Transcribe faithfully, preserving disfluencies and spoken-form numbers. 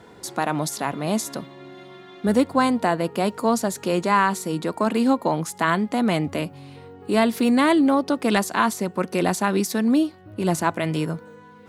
para mostrarme esto. Me doy cuenta de que hay cosas que ella hace y yo corrijo constantemente y al final noto que las hace porque las ha visto en mí y las ha aprendido.